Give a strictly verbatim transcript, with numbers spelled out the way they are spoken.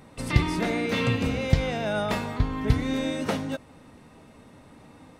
six a m through the